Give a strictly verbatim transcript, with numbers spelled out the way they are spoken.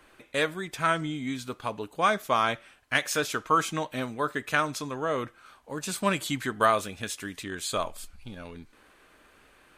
Every time you use the public Wi-Fi, access your personal and work accounts on the road, or just want to keep your browsing history to yourself, you know, and